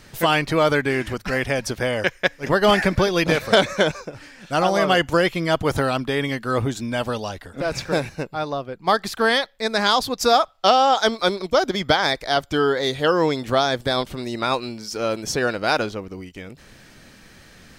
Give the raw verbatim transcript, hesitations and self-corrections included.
find two other dudes with great heads of hair. Like, we're going completely different. Not only am I breaking up with her, I'm dating a girl who's never like her. That's great. I love it. Marcus Grant in the house. What's up? Uh, I'm I'm glad to be back after a harrowing drive down from the mountains uh, in the Sierra Nevadas over the weekend.